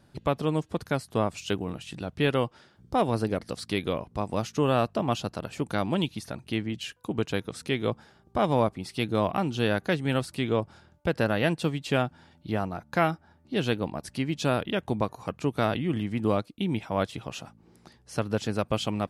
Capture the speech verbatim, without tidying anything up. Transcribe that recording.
i patronów podcastu, a w szczególności dla Piero, Pawła Zegartowskiego, Pawła Szczura, Tomasza Tarasiuka, Moniki Stankiewicz, Kuby Czajkowskiego, Pawła Łapińskiego, Andrzeja Kaźmirowskiego, Petera Jańcowicza, Jana K., Jerzego Mackiewicza, Jakuba Kocharczuka, Julii Widłak i Michała Cichosza. Serdecznie zapraszam na